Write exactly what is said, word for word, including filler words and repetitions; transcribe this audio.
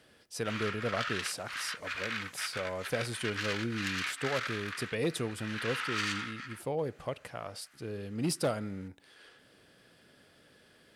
selvom det var det, der var blevet sagt oprindeligt. Så Færdselsstyrelsen var ude i et stort øh, tilbagetog, som vi drøftede i, i, i forrige podcast. Øh, ministeren